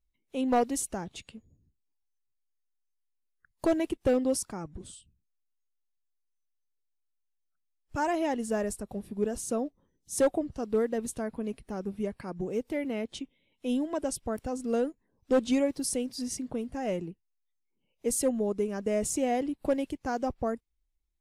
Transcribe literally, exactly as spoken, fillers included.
em modo Static. Conectando os cabos. Para realizar esta configuração, seu computador deve estar conectado via cabo Ethernet em uma das portas LAN do D I R oitocentos e cinquenta L e seu modem A D S L conectado à porta